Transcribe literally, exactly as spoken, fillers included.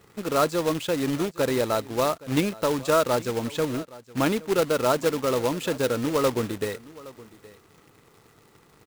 ರಾಜವಂಶ ಎಂದೂ ಕರೆಯಲಾಗುವ ನಿಂಗ್ತೌಜಾ ರಾಜವಂಶವು ಮಣಿಪುರದ ರಾಜರುಗಳ ವಂಶಜರನ್ನು ಒಳಗೊಂಡಿದೆ.